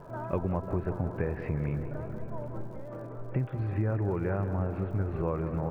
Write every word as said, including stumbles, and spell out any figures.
Alguma coisa acontece em mim. Tento desviar o olhar, mas os meus olhos não